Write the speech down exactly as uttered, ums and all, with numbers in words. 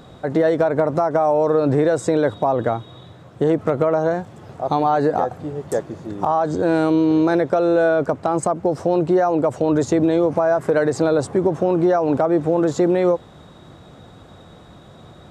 RTI कार्यकर्ता का और धीरज सिंह लेखपाल का यही प्रकरण है। हम आज क्या की है, क्या किसी आज आ, मैंने कल कप्तान साहब को फ़ोन किया, उनका फ़ोन रिसीव नहीं हो पाया। फिर एडिशनल एसपी को फ़ोन किया, उनका भी फ़ोन रिसीव नहीं हो